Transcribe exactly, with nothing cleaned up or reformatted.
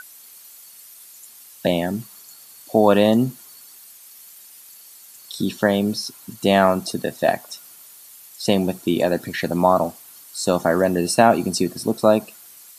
Bam. Pull it in. Keyframes down to the effect. Same with the other picture of the model. So if I render this out, you can see what this looks like.